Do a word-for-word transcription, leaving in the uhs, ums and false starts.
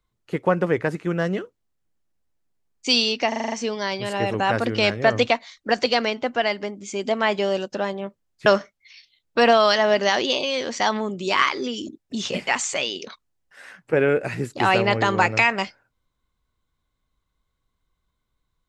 ¿Qué cuánto fue? ¿Casi que un año? Sí, casi un año, Es la que fue verdad, casi un porque año. práctica, prácticamente para el veintiséis de mayo del otro año. Sí. Pero, pero la verdad, bien, o sea, mundial y, y G T A seis, Pero ay, es que la está vaina muy tan bueno. bacana.